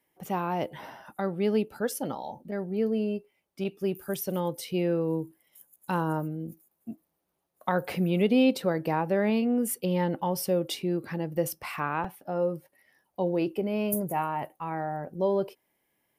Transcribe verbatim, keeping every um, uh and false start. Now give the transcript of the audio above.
that are really personal. They're really deeply personal to um, our community, to our gatherings, and also to kind of this path of awakening that our Lola